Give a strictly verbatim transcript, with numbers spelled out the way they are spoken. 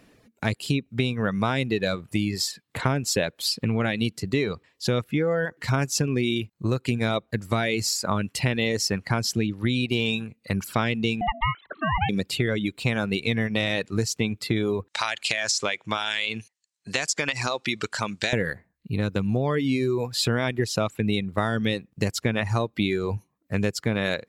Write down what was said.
I keep being reminded of these concepts and what I need to do. So if you're constantly looking up advice on tennis and constantly reading and finding material you can on the internet, listening to podcasts like mine, that's going to help you become better. You know, the more you surround yourself in the environment that's going to help you and that's going to